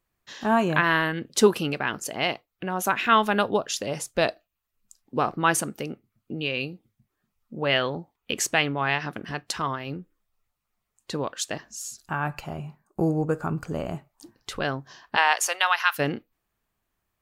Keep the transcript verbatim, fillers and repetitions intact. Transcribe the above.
Oh, yeah. And talking about it. And I was like, how have I not watched this? But, well, My Something New will explain why I haven't had time to watch this. Okay. All will become clear. Twill. Uh, so, no, I haven't.